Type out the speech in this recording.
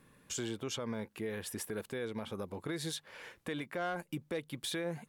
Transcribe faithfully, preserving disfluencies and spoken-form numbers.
συζητούσαμε και στις τελευταίες μας ανταποκρίσεις, τελικά υπέκυψε